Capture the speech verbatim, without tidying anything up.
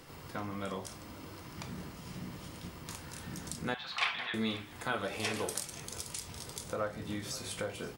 down the middle. And that just gives me kind of a handle that I could use to stretch it.